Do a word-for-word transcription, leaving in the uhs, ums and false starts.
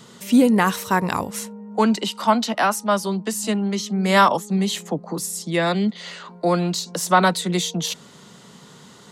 vielen Nachfragen auf. Und ich konnte erstmal so ein bisschen mich mehr auf mich fokussieren. Und es war natürlich ein